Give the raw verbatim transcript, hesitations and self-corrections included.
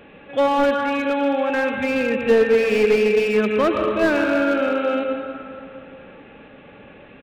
قاتلون في سبيله صفا